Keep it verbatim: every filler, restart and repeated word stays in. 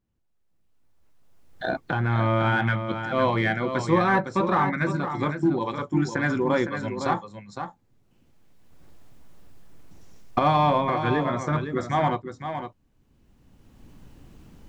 انا انا بت... اه يعني هو- بس هو قعد فتره عم نزل افاتار اتنين، افاتار اتنين لسه نازل قريب اظن، صح؟ اه اه اه غالبا، اصل انا كنت بسمعه وانا